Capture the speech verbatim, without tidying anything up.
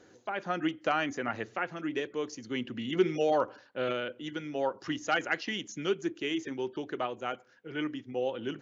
five hundred times and I have five hundred epochs, it's going to be even more, uh, even more precise. Actually, it's not the case, and we'll talk about that a little bit more, a little